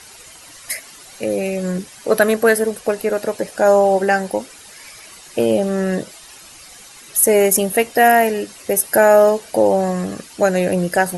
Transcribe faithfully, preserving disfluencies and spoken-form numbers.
eh, o también puede ser cualquier otro pescado blanco. Eh, se desinfecta el pescado con, bueno, en mi caso,